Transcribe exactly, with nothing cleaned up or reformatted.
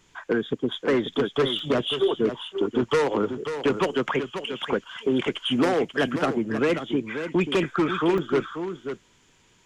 euh, cette espèce d'oscillation de, de, de bord euh, de bord de prestige. Et effectivement, la plupart des nouvelles, c'est oui quelque chose